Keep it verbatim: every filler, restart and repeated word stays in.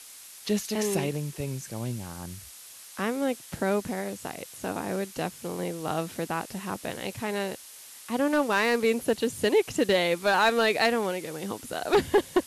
Just exciting and things going on. I'm like pro Parasite, so I would definitely love for that to happen. I kind of, I don't know why I'm being such a cynic today, but I'm like, I don't want to get my hopes up.